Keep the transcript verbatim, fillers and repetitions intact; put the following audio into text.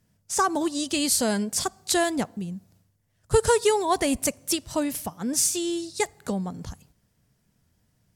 撒母耳記上七章入面，佢卻要我哋直接去反思一個問題。